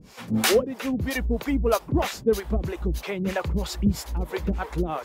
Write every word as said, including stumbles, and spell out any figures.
What it do, beautiful people across the Republic of Kenya and across East Africa at large.